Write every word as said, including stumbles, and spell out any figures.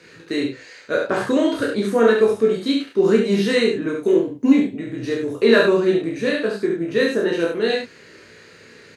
Euh, par contre, il faut un accord politique pour rédiger le contenu du budget, pour élaborer le budget, parce que le budget, ça n'est jamais